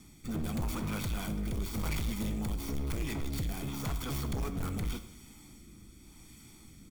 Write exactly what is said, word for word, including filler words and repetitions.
Домой подражают, грусть в архиве эмоций. Были печали, завтра суббота, может